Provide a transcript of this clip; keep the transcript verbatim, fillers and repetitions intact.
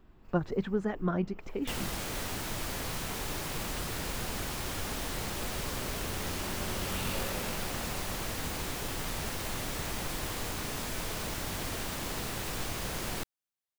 but it was at my dictation.